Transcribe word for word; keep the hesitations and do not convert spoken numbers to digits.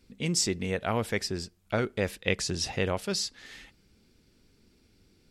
in Sydney at O F X's, O F X's head office.